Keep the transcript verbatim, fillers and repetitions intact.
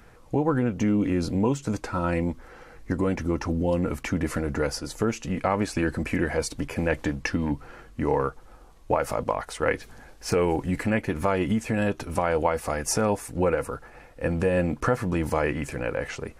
What we're going to do is most of the time you're going to go to one of two different addresses. First, you, obviously your computer has to be connected to your Wi-Fi box, right? So you connect it via Ethernet, via Wi-Fi itself, whatever. And then preferably via Ethernet, actually.